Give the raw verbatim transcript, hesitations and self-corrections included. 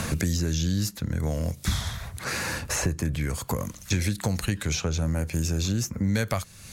paysagiste, mais bon, pff, c'était dur, quoi. J'ai vite compris que je serais jamais paysagiste, mais par